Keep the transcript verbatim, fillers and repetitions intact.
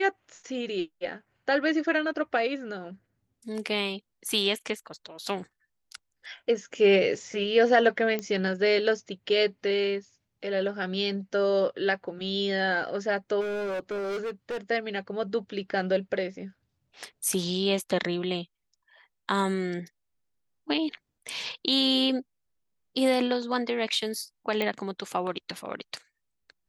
sí iría. Tal vez si fuera en otro país, no. Ok, sí, es que es costoso. Es que sí, o sea, lo que mencionas de los tiquetes, el alojamiento, la comida, o sea, todo, todo se te termina como duplicando el precio. Sí, es terrible. Am, bueno, y, y de los One Directions, ¿cuál era como tu favorito favorito?